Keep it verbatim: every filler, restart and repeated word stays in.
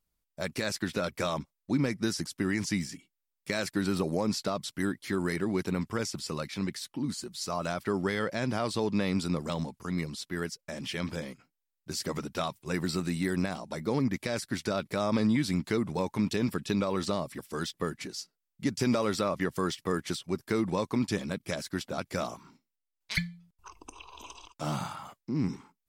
At Caskers dot com, we make this experience easy. Caskers is a one-stop spirit curator with an impressive selection of exclusive, sought-after, rare, and household names in the realm of premium spirits and champagne. Discover the top flavors of the year now by going to Caskers dot com and using code welcome ten for ten dollars off your first purchase. Get ten dollars off your first purchase with code welcome ten at Caskers dot com. Ah, mmm.